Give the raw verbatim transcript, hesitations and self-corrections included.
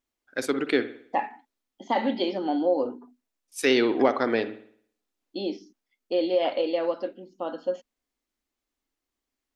É sobre o quê? Tá. Sabe o Jason Momoa? Sei, o Aquaman. Isso. Ele é, ele é o ator principal dessa